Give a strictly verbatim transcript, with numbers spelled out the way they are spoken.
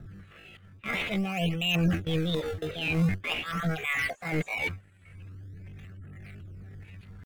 How the married men we meet begin by talking about the sunset.